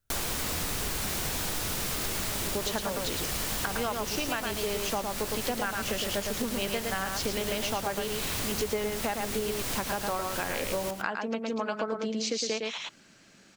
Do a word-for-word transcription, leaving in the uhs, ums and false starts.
গোছানো উচিত। আমি অবশ্যই মানি যে সব প্রতিটা মানুষের, সেটা শুধু মেয়েদের না, ছেলে মেয়ে সবারই নিজেদের ফ্যামিলি থাকা দরকার, এবং আলটিমেটলি মনে করো দিন শেষে